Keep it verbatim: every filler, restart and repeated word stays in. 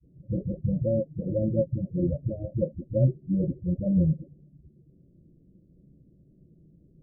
representa que haya configuraciones vertical y horizontalmente.